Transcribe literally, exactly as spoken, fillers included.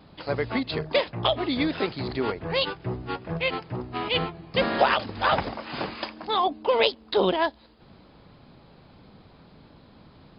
Clever creature. What do you think he's doing? Wow. Oh, great, Duda.